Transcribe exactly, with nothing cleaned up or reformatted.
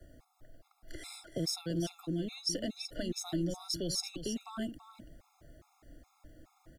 Also in local news, a new Queensland nurse will see e-bike